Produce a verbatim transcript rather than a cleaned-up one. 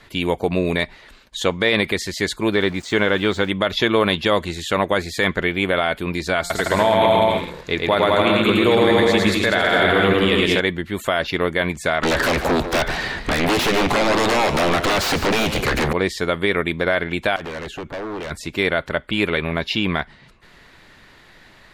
comune. So bene che se si esclude l'edizione radiosa di Barcellona i giochi si sono quasi sempre rivelati un disastro economico e il quadro clinico di Roma è così disperato che le Olimpiadi sarebbe più facile organizzarle a Calcutta. Ma invece di un comodo no da una classe politica che volesse davvero liberare l'Italia dalle sue paure, anziché rattrappirla in una cima